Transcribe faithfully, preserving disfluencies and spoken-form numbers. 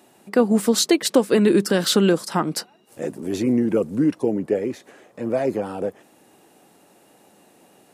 hoeveel stikstof in de Utrechtse lucht hangt. We zien nu dat buurtcomité's en wijkraden